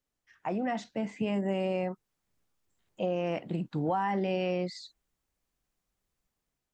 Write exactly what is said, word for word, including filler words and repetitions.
Hay una especie de eh, rituales